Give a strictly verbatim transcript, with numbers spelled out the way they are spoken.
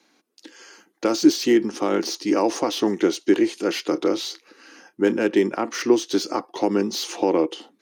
Das ist jedenfalls die Auffassung des Berichterstatters, wenn er den Abschluss des Abkommens fordert.